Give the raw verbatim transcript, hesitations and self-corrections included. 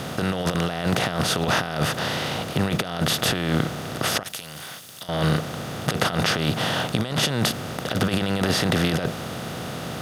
the Northern Land Council have in regards to fracking on the country. You mentioned at the beginning of this interview that